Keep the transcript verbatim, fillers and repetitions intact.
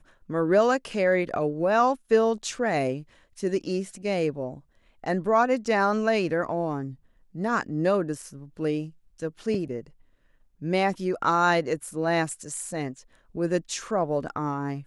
Marilla carried a well-filled tray to the east gable and brought it down later on, not noticeably depleted. Matthew eyed its last ascent with a troubled eye.